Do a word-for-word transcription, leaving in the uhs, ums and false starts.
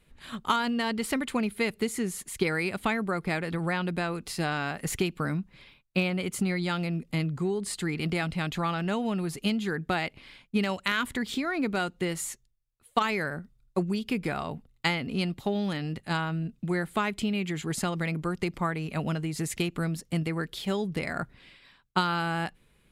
On uh, December twenty-fifth, this is scary, a fire broke out at a roundabout uh, escape room, and it's near Yonge and, and Gould Street in downtown Toronto. No one was injured, but, you know, after hearing about this fire a week ago and in Poland, um, where five teenagers were celebrating a birthday party at one of these escape rooms and they were killed there, uh,